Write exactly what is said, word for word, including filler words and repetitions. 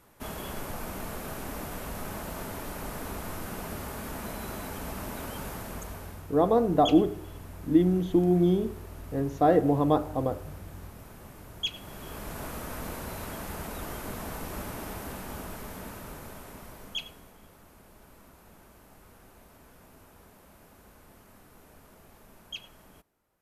Raman Daud, Lim Soo Ngee, and Syed Mohamed Ahmed.